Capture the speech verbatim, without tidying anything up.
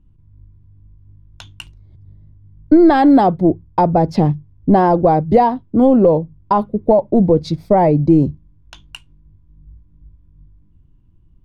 Nnanna bu abacha na agwa bịa n'ụlọ akwụkwọ ụbọchị Fraịde.